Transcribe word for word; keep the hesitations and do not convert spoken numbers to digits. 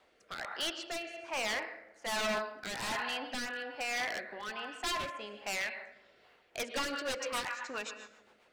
Our each base pair, so our adenine thymine pair or guanine cytosine pair, is going to attach to a